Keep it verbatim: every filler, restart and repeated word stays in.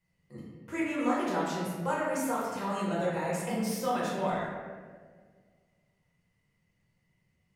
Premium luggage options, buttery soft Italian leather bags, and so much more.